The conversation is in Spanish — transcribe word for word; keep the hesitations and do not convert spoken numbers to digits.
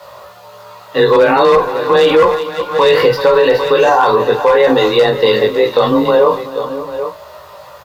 El gobernador Cuello fue gestor de la escuela agropecuaria mediante el decreto número